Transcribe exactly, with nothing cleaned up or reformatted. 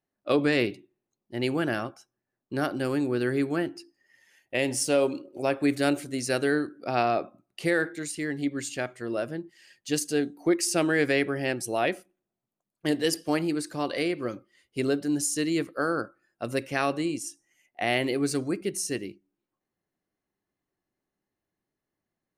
obeyed, and he went out, not knowing whither he went. And so, like we've done for these other uh, characters here in Hebrews chapter eleven, just a quick summary of Abraham's life. At this point, he was called Abram. He lived in the city of Ur of the Chaldees, and it was a wicked city.